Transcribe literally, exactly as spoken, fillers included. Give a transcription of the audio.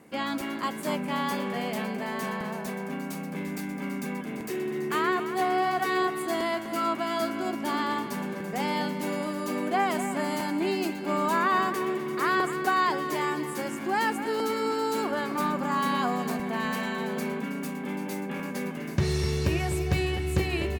Atzekaldean da Ateratzeko beldur da Beldur ezenikoa Aspaldian zestu ez duen obra honetan Izpitzik